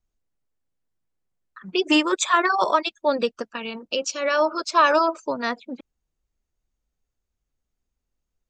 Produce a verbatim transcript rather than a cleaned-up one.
আপনি ভিভো ছাড়াও অনেক ফোন দেখতে পারেন, এছাড়াও হচ্ছে আরো ফোন আছে।